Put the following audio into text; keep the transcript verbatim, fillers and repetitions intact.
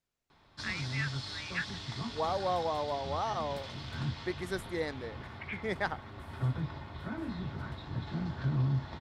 Wow, wow, wow, wow, wow. Vicky se extiende.